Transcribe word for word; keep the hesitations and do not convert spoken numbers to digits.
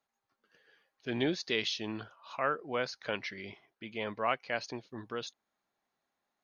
The news station Heart West Country began broadcasting from Bristol.